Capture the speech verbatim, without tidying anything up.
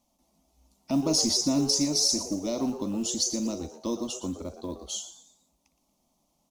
Ambas instancias se jugaron con un sistema de todos contra todos.